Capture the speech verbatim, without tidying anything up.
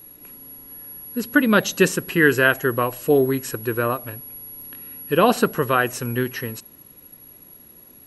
This pretty much disappears after about four weeks of development. It also provides some nutrients.